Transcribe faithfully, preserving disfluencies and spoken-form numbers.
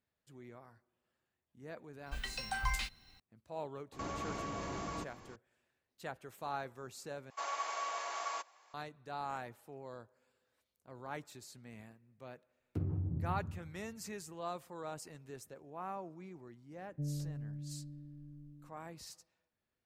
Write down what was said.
as we are, yet without sin. And Paul wrote to the church in chapter, chapter five, verse seven, might die for a righteous man, but God commends His love for us in this, that while we were yet sinners, Christ